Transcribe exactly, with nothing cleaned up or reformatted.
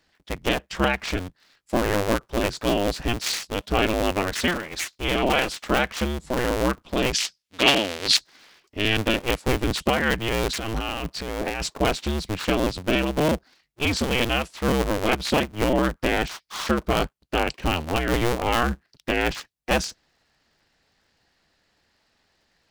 to get traction for your workplace goals, hence the title of our series, E O S, Traction for Your Workplace Goals. And uh, if we've inspired you somehow to ask questions, Michelle is available easily enough through her website, your dash sherpa dot com, Y O U R dash S